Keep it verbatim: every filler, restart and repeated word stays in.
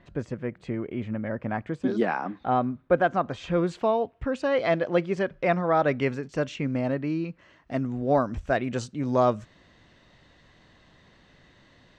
specific to Asian American actresses. Yeah. Um, but that's not the show's fault per se. And like you said, Ann Harada gives it such humanity and warmth that you just you love.